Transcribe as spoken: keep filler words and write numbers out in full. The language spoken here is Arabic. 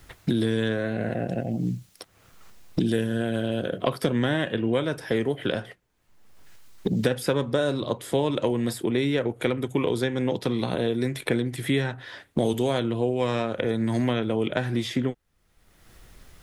ل... ل... اكتر ما الولد هيروح لاهله. ده بسبب بقى الأطفال أو المسؤولية أو الكلام ده كله، أو زي ما النقطة اللي اللي أنت اتكلمتي فيها، موضوع اللي هو إن هما لو الأهل يشيلوا